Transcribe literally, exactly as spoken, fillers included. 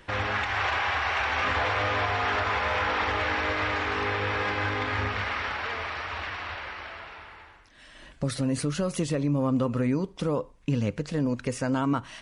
Poštovani slušalci, želimo vam dobro jutro i lepe trenutke sa nama.